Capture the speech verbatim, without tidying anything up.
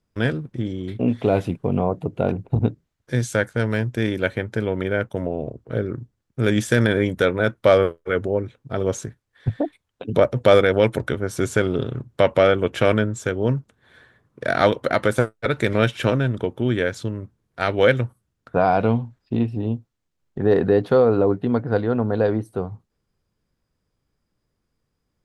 con él y Un clásico, ¿no? Total. exactamente, y la gente lo mira como el, le dicen en el internet Padre Ball, algo así. Pa- Padre Ball porque pues, es el papá de los shonen según. A, a pesar de que no es shonen, Goku ya es un abuelo. Claro, sí, sí. Y De, de hecho, la última que salió no me la he visto.